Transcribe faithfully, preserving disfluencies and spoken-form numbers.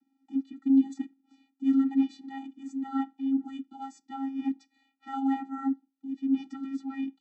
Thank you can use it. The elimination diet is not a weight loss diet. However, if you need to lose weight,